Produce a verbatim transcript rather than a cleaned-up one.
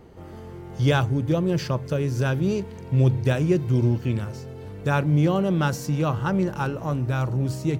یهودی‌ها میگن شابتای زوی مدعی دروغین است. در میان مسیحا همین الان در روسیه